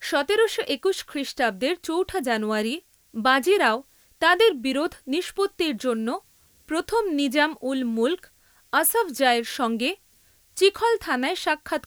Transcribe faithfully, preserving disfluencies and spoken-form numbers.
সতেরোশো একুশ খ্রিস্টাব্দের চৌঠা জানুয়ারি বাজি রাও তাদের বিরোধ নিষ্পত্তির জন্য প্রথম নিজাম উল মুল্ক আসফ জাহ এর সঙ্গে চিখলথানায় সাক্ষাৎ